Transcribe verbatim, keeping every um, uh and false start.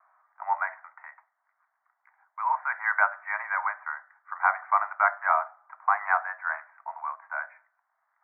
and what makes them tick. We'll also hear about the journey they went through from having fun in the backyard to playing out their dreams on the world stage.